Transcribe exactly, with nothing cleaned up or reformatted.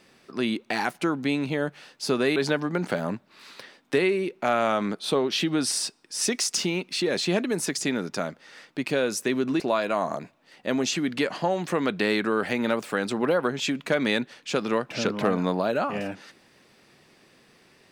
after being here, so they has never been found. They um so she was sixteen. She, yeah, she had to have been sixteen at the time because they would leave the light on, and when she would get home from a date or hanging out with friends or whatever, she would come in, shut the door, turn shut turn the light off. Yeah.